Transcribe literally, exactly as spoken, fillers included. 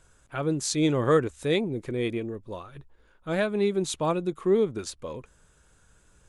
"Haven't seen or heard a thing," the Canadian replied. "I haven't even spotted the crew of this boat."